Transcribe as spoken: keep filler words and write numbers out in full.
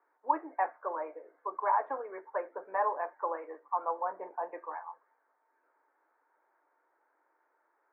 Wooden escalators were gradually replaced with metal escalators on the London Underground.